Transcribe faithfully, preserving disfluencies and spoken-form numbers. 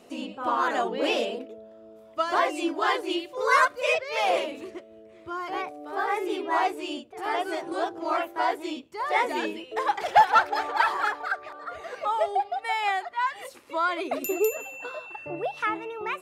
Fuzzy bought a wig. Fuzzy Wuzzy fluffed it big. But, but Fuzzy Wuzzy doesn't look more fuzzy, does he? Oh man, that's funny. We have a new message.